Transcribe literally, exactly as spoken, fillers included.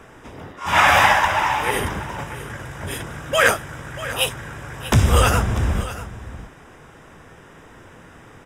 뭐야?